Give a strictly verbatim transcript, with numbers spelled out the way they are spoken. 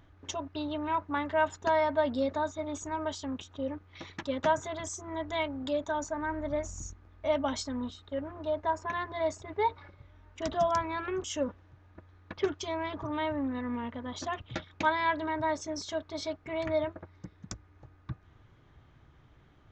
çok bilgim yok. Minecraft'ta ya da G T A serisinden başlamak istiyorum. G T A serisinde de G T A San Andreas'e başlamak istiyorum. G T A San Andreas'te de kötü olan yanım şu: Türkçe yemeği kurmayı bilmiyorum arkadaşlar. Bana yardım ederseniz çok teşekkür ederim.